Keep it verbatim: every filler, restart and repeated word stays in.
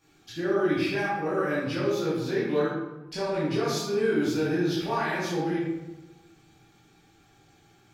Gary Shapler and Joseph Ziegler telling Just the News that his clients will be